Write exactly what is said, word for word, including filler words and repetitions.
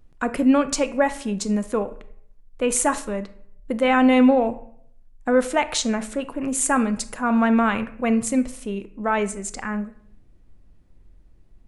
I could not take refuge in the thought. They suffered, but they are no more. A reflection I frequently summon to calm my mind when sympathy rises to anger.